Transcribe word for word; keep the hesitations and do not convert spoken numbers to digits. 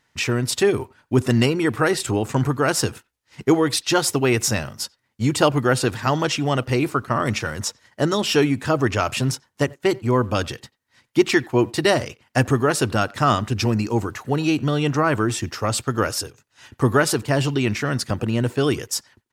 Insurance too, with the Name Your Price tool from Progressive. It works just the way it sounds. You tell Progressive how much you want to pay for car insurance, and they'll show you coverage options that fit your budget. Get your quote today at Progressive dot com to join the over twenty-eight million drivers who trust Progressive. Progressive Casualty Insurance Company and Affiliates.